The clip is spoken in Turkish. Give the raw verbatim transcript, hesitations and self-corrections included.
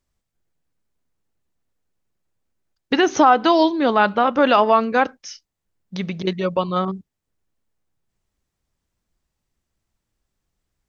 Bir de sade olmuyorlar. Daha böyle avantgard gibi geliyor bana.